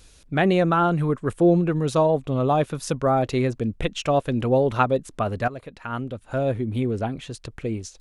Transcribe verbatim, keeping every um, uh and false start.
Many a man who had reformed and resolved on a life of sobriety has been pitched off into old habits by the delicate hand of her whom he was anxious to please.